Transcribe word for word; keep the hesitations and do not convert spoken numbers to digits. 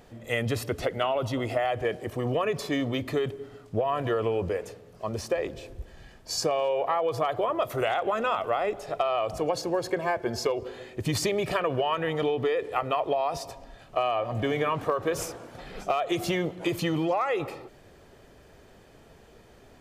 and just the technology we had, that if we wanted to, we could wander a little bit on the stage. So I was like, well, I'm up for that. Why not, right? Uh, so what's the worst going to happen? So if you see me kind of wandering a little bit, I'm not lost. Uh, I'm doing it on purpose. Uh, if you, if you like